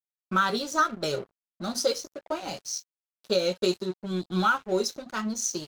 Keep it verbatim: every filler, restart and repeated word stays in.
Maria Isabel, não sei se você conhece, que é feito com um arroz com carne seca.